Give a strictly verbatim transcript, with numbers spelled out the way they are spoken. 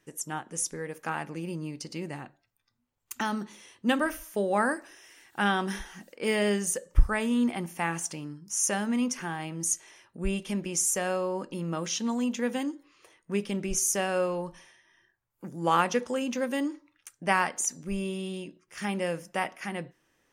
It's not the Spirit of God leading you to do that. Um, number four um, is praying and fasting. So many times we can be so emotionally driven. We can be so logically driven that we kind of, that kind of